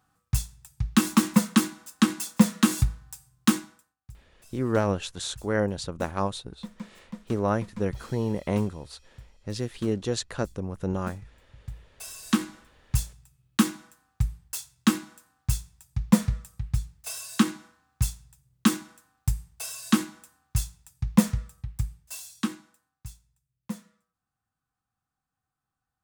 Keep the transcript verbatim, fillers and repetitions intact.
He relished the squareness of the houses. He liked their clean angles, as if he had just cut them with a knife.